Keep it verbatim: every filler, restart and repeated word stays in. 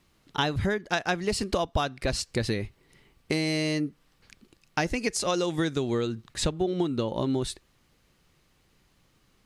I've heard, I, I've listened to a podcast kasi, and I think it's all over the world. Sa buong mundo, almost